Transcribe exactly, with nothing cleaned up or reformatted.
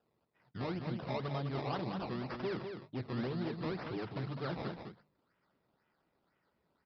Or you can call them on your audience page too. You can name your voice here from Progressive.